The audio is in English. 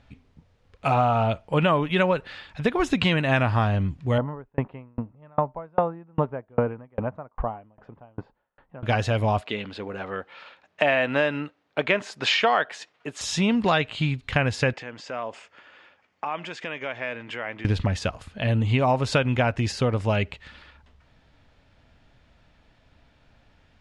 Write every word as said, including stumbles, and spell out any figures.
Uh, oh no, you know what? I think it was the game in Anaheim where I remember thinking, you know, Barzal, you didn't look that good. And again, that's not a crime. Like sometimes, you know, guys have off games or whatever. And then against the Sharks, it seemed like he kind of said to himself, I'm just going to go ahead and try and do this myself. And he all of a sudden got these sort of like